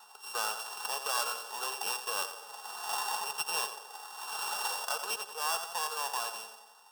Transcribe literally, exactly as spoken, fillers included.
son or daughter lay in bed. We begin. I believe in God the Father Almighty,